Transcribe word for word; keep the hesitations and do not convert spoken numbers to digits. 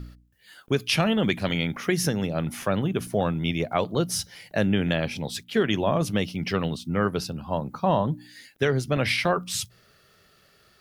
With China becoming increasingly unfriendly to foreign media outlets and new national security laws making journalists nervous in Hong Kong, there has been a sharp